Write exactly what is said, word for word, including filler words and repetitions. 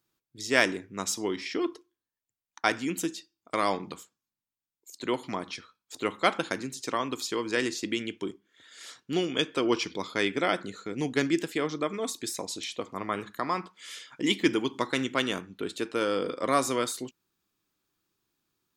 взяли на свой счет одиннадцать раундов в трех матчах. В трех картах одиннадцать раундов всего взяли себе Непы. Ну, это очень плохая игра от них. Ну, гамбитов я уже давно списал со счетов нормальных команд. Ликвиды вот пока непонятно. То есть это разовая случайность.